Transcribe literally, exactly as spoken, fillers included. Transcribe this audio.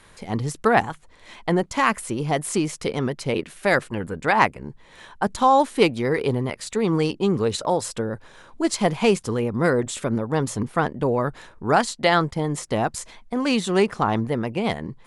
and his breath, and the taxi had ceased to imitate Fafnir the dragon, a tall figure in an extremely English ulster, which had hastily emerged from the Remsen front door, rushed down ten steps, and leisurely climbed them again,